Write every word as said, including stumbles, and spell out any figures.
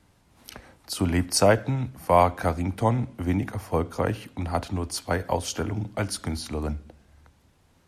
Zu Lebzeiten war Carrington wenig erfolgreich und hatte nur zwei Ausstellungen als Künstlerin.